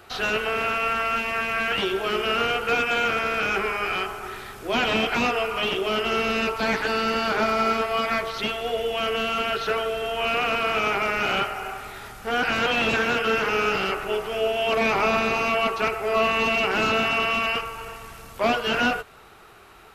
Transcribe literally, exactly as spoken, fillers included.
السماء وما بناها والأرض وما طحاها ونفس وما سواها فألهمها فجورها وتقواها قد